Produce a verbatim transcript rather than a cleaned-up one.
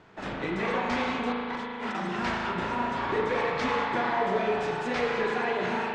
It made on me. I'm hot, I'm hot. They better get my way today, cause I am hot.